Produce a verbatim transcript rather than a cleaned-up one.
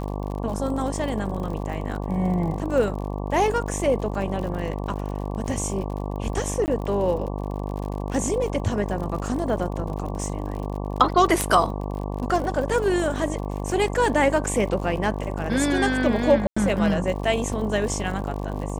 もうそんなおしゃれなものみたいな、うん、多分大学生とかになるまで、あ、私下手すると初めて食べたのがカナダだったのかもしれない。あ、そうですか。なんか多分はじそれか大学生とかになってから、少なくとも高校生までは絶対に存在を知らなかったんですよ。